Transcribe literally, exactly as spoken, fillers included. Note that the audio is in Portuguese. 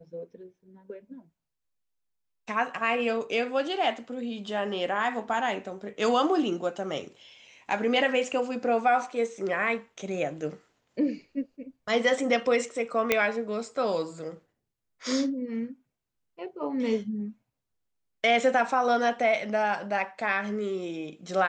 As outras não aguento, não. Ai, eu, eu vou direto pro Rio de Janeiro. Ai, vou parar, então. Eu amo língua também. A primeira vez que eu fui provar, eu fiquei assim, ai, credo. Mas assim, depois que você come, eu acho gostoso. Uhum. É bom mesmo. É, você tá falando até da, da carne de lá